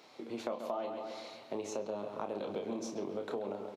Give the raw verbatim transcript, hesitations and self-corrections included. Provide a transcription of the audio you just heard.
He felt fine, and he said uh, I had a little bit of an incident with a corner.